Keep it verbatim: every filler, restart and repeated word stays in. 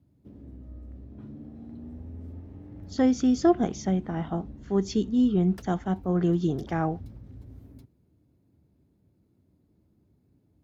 瑞士蘇黎世大學附設醫院就發佈了研究